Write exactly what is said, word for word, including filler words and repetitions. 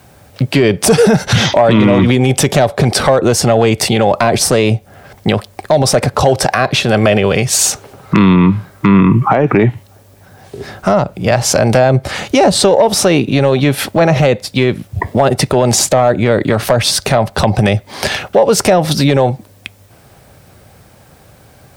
good, or you know, we need to kind of contort this in a way to, you know, actually, you know, almost like a call to action in many ways. Mm, mm, I agree. Ah, yes, and um, yeah. So obviously, you know, you've went ahead, you wanted to go and start your your first kind of company. What was kind of, you know,